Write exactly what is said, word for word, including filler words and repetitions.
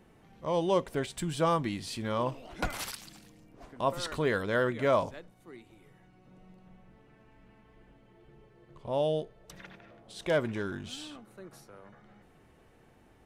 Oh, look, there's two zombies, you know. Office clear. There we go. Call scavengers. I don't think so.